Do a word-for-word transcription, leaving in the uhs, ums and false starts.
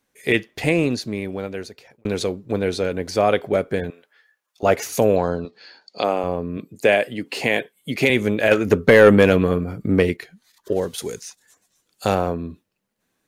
it pains me when there's a when there's a when there's an exotic weapon like Thorn um, that you can't you can't even at the bare minimum make orbs with. Um,